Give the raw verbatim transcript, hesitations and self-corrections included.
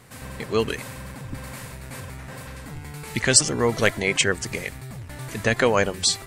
It will be. Because of the roguelike nature of the game, the deco items